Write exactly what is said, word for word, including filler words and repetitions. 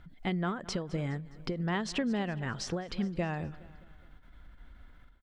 and not till then did Master Meadow Mouse let him go.